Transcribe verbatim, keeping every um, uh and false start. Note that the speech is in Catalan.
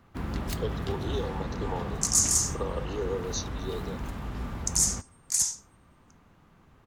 Et volia el matrimoni, però havia de decidir ella.